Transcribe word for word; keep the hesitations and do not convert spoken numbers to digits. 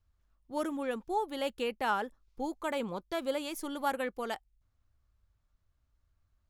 ஒரு முழம் பூ விலை கேட்டால் பூக்கடை மொத்த விலையை சொல்லுவார்கள் போல.